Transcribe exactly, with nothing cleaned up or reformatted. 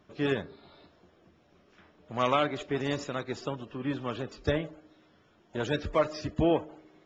Porque uma larga experiência na questão do turismo a gente tem, e a gente participou